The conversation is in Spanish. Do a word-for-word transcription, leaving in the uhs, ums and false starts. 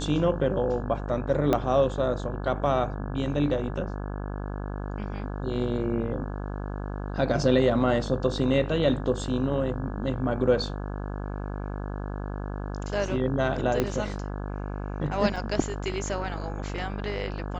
tocino, pero bastante relajado, o sea, son capas bien delgaditas. Uh-huh. Eh, acá se le llama eso tocineta y el tocino es, es más grueso. Claro, ¿sí ves la, la diferencia? Ah, bueno, acá se utiliza, bueno, como fiambre, le ponen